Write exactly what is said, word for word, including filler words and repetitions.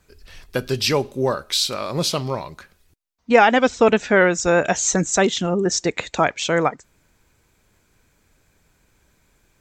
that the joke works, uh, unless I'm wrong. Yeah, I never thought of her as a, a sensationalistic type show like